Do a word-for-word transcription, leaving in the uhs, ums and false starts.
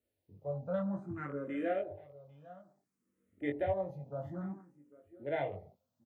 encontramos una realidad que estaba en situación grave.